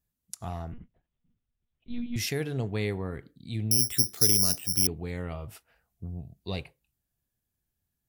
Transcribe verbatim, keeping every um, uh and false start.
um, you, you share it in a way where you need to pretty much be aware of, like,